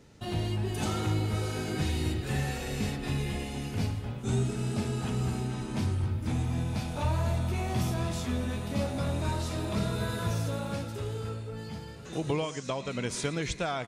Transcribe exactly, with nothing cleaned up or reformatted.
O blog Dalton Americano está